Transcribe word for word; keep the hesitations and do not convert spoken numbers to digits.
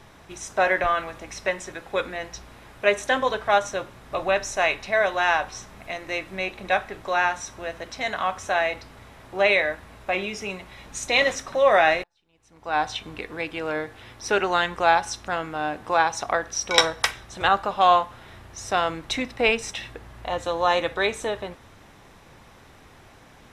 be sputtered on with expensive equipment. But I stumbled across a, a website, Terra Labs, and they've made conductive glass with a tin oxide layer by using stannous chloride. You need some glass, you can get regular soda lime glass from a glass art store, some alcohol, some toothpaste as a light abrasive, and